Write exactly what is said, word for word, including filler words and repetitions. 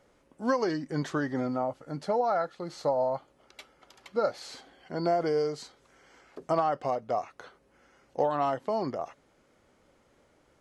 really intriguing enough until I actually saw this, and that is an iPod dock or an iPhone dock.